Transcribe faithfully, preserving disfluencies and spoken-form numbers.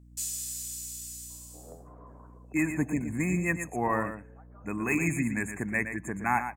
Is the convenience or the laziness connected to not